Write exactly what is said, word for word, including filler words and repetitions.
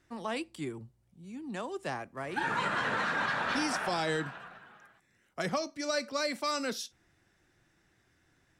don't like you. You know that, right? He's fired. I hope you like life on a...